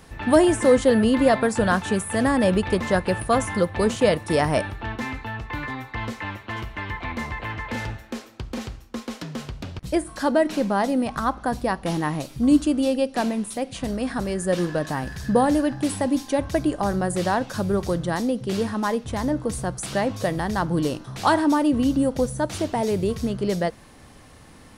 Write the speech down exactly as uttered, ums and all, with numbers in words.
वहीं social media पर सोनाक्षी सिन्हा ने भी किच्चा के फर्स्ट लुक को शेयर किया है। इस खबर के बारे में आपका क्या कहना है? नीचे दिए गए कमेंट सेक्शन में हमें जरूर बताएं। बॉलीवुड की सभी चटपटी और मजेदार खबरों को जानने के लिए हमारे चैनल को सब्सक्राइब करना ना भूलें और हमारी वीडियो को सबसे पहले देखने के लिए बेल